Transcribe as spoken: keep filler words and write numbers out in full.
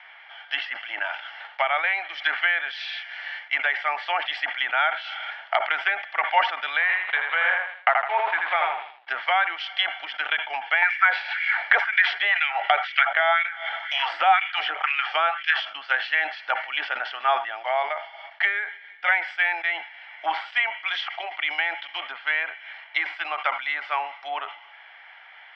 disciplinar. Para além dos deveres e das sanções disciplinares, a presente proposta de lei prevê a concessão de vários tipos de recompensas que se destinam a destacar os atos relevantes dos agentes da Polícia Nacional de Angola que transcendem o simples cumprimento do dever e se notabilizam por